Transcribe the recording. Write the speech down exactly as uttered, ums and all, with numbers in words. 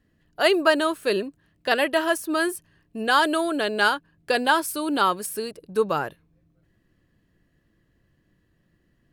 أمۍ بنٲو فلم کناڈاہَس منٛز نانو نننا کناسو ناوٕ سۭتۍ دُوبارٕ۔